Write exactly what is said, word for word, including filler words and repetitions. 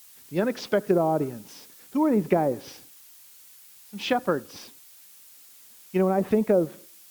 The unexpected audience. Who are these guys? Some shepherds. You know, when I think of